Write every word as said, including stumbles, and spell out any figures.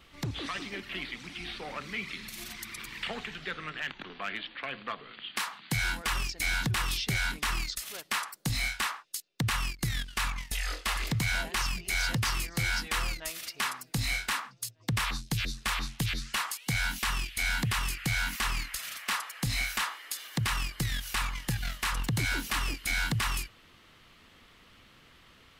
Citing a case in which he saw a native tortured to death on an anvil by his tribe brothers. Or listening to a shifting loose clip. S P set zero zero nineteen.